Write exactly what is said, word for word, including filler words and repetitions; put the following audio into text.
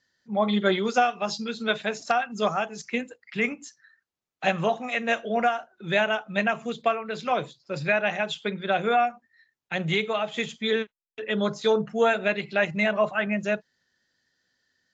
Morgen, lieber User. Was müssen wir festhalten, so hart es klingt? Ein Wochenende ohne Werder Männerfußball und es läuft. Das Werder-Herz springt wieder höher. Ein Diego-Abschiedsspiel, Emotion pur, werde ich gleich näher drauf eingehen, Sepp.